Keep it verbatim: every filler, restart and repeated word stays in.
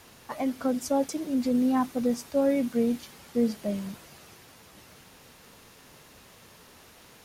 and consulting engineer for the Story Bridge, Brisbane.